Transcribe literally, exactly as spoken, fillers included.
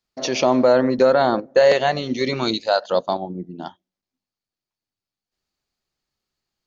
چشام برمیدارم دقیقا اینجوری محیط اطرافمو میبینم.